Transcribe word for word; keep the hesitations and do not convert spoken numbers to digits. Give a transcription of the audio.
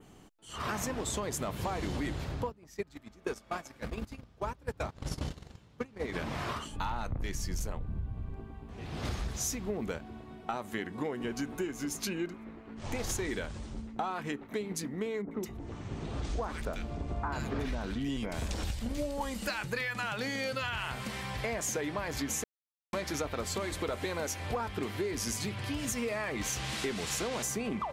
As emoções na Fire Whip podem ser divididas basicamente em quatro etapas. Primeira, a decisão. Segunda, a vergonha de desistir. Terceira, arrependimento. Quarta, adrenalina. Muita adrenalina! Essa e mais de cem atrações por apenas quatro vezes de quinze reais. Emoção assim?